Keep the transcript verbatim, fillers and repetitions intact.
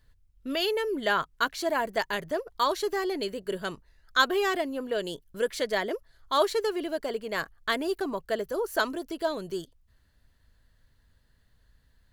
మేనమ్ లా అక్షరార్థ అర్థం ఔషధాల నిధి గృహం, అభయారణ్యంలోని వృక్షజాలం ఔషధ విలువ కలిగిన అనేక మొక్కలతో సమృద్ధిగా ఉంది.